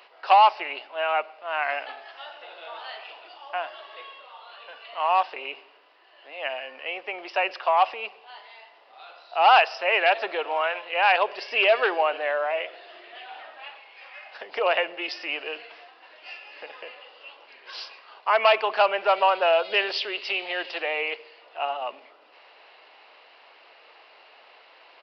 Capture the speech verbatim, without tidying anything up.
Coffee. Well, uh, uh, coffee. Man, anything besides coffee? Us. Hey, that's a good one. Yeah, I hope to see everyone there, right? Go ahead and be seated. I'm Michael Cummins. I'm on the ministry team here today. Um,